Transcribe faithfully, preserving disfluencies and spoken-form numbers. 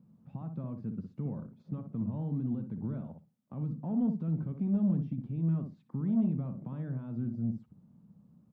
hot dogs at the store, snuck them home, and lit the grill. I was almost done cooking them when she came out screaming about fire hazards and